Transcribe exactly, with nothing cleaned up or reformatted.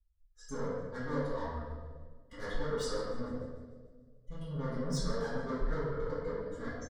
Still, I wrote to Alma. I told her so of me. Thinking that it was right, I would go with her like a friend.